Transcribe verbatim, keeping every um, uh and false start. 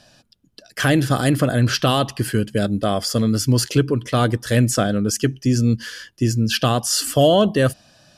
kein Verein von einem Staat geführt werden darf, sondern es muss klipp und klar getrennt sein. Und es gibt diesen, diesen Staatsfonds, der